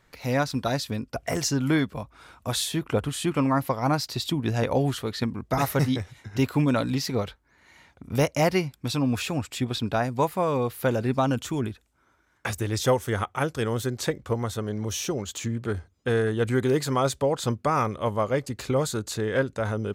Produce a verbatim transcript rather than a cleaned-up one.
herrer som dig, Svend, der altid løber og cykler. Du cykler nogle gange fra Randers til studiet her i Aarhus for eksempel, bare fordi det kunne man også lige så godt. Hvad er det med sådan nogle motionstyper som dig? Hvorfor falder det bare naturligt? Altså, det er lidt sjovt, for jeg har aldrig nogensinde tænkt på mig som en motionstype. Jeg dyrkede ikke så meget sport som barn, og var rigtig klodset til alt, der havde med